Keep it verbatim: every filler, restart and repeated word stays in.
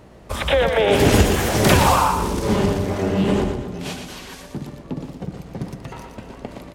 Scare me.